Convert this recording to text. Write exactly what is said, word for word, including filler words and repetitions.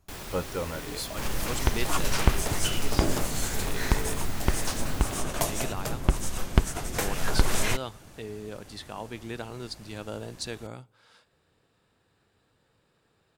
Paternalisme. Og det er måske lidt, altså, øh, ikke lejre, hvor der er skader, øh, og de skal afvikle lidt anderledes, end de har været vant til at gøre.